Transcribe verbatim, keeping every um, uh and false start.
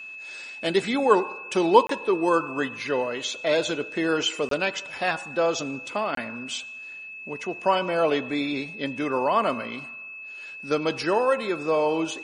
And if you were to look at the word rejoice as it appears for the next half dozen times, which will primarily be in Deuteronomy, the majority of those